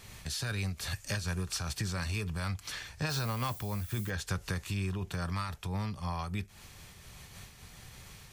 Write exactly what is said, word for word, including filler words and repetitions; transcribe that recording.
szerint ezerötszáztizenhétben ezen a napon függesztette ki Luther Márton a